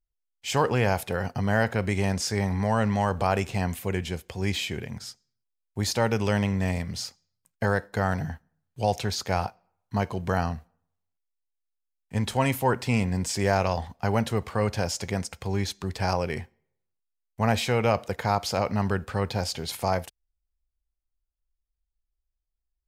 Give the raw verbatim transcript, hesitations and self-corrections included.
Shortly after, America began seeing more and more body cam footage of police shootings. We started learning names: Eric Garner, Walter Scott, Michael Brown. In twenty fourteen, in Seattle, I went to a protest against police brutality. When I showed up, the cops outnumbered protesters five